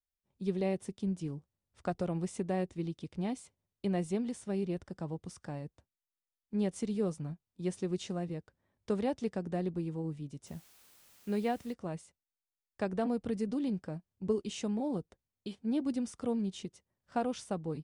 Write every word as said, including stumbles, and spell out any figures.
является киндил, в котором восседает великий князь и на земли свои редко кого пускает. Нет, серьезно, если вы человек, то вряд ли когда-либо его увидите. Но я отвлеклась. Когда мой прадедуленька был еще молод, и, не будем скромничать, хорош собой,